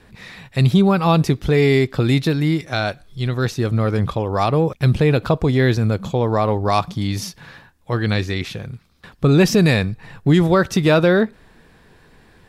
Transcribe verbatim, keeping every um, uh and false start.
And he went on to play collegiately at University of Northern Colorado and played a couple years in the Colorado Rockies organization. But listen in, we've worked together